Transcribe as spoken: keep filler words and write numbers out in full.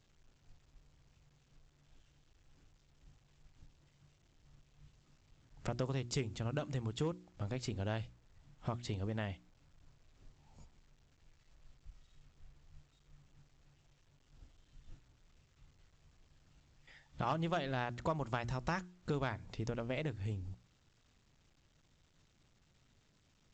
Và tôi có thể chỉnh cho nó đậm thêm một chút bằng cách chỉnh ở đây, hoặc chỉnh ở bên này. Đó, như vậy là qua một vài thao tác cơ bản thì tôi đã vẽ được hình